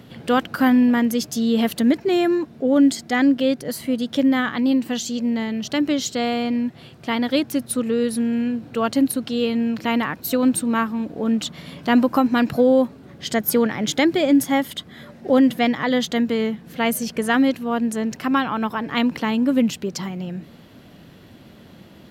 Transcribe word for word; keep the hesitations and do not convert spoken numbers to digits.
Dort kann man sich die Hefte mitnehmen und dann gilt es für die Kinder an den verschiedenen Stempelstellen kleine Rätsel zu lösen, dorthin zu gehen, kleine Aktionen zu machen und dann bekommt man pro Station einen Stempel ins Heft und wenn alle Stempel fleißig gesammelt worden sind, kann man auch noch an einem kleinen Gewinnspiel teilnehmen.